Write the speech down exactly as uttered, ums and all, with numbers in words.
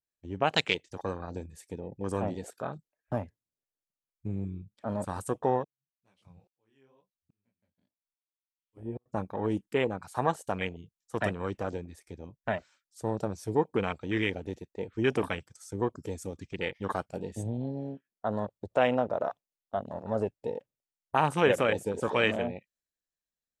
湯畑ってところがあるんですけど、ご存はい。知ですか？はい。うん。あのそう、あそこ、なんかもうお湯をお湯をなんか置いて、なんか冷ますために外にはい。置いてあるんですけど、はい。その多分すごくなんか湯気が出てて、冬とあ。か行くとすごく幻想的で良かったでうす。ーん。あの、歌いながら、あの、混ぜてああ、そうでやすそうです。るやつでそすよね。こですね。